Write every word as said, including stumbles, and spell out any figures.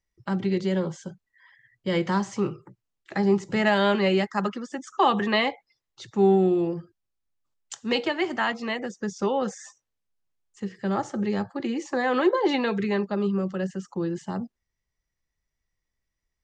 a briga de herança. E aí tá assim, a gente esperando, e aí acaba que você descobre, né? Tipo, meio que a verdade, né, das pessoas. Você fica, nossa, brigar por isso, né? Eu não imagino eu brigando com a minha irmã por essas coisas, sabe?